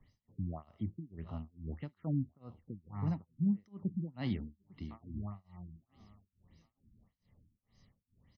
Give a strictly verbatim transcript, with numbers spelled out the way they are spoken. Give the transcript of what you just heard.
いや、一方でそのお客さんに伝わってくるこれなんか本当的じゃないよねっていう。